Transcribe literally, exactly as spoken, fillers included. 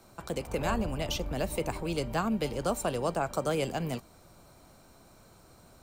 عقد اجتماع لمناقشة ملف تحويل الدعم بالإضافة لوضع قضايا الأمن